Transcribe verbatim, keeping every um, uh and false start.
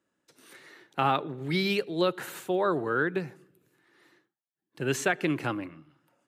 Uh, we look forward to the second coming